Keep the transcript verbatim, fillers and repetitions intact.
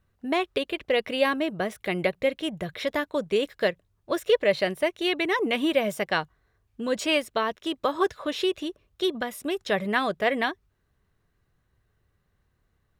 मैं टिकट प्रक्रिया में बस कंडक्टर की दक्षता को देखकर उसकी प्रशंसा किए बिना नहीं रह सका। मुझे इस बात की बहुत खुशी थी कि बस में चढ़ना उतरना